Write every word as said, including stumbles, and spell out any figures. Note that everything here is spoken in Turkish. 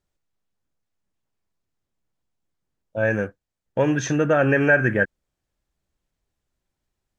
Aynen. Onun dışında da annemler de geldi.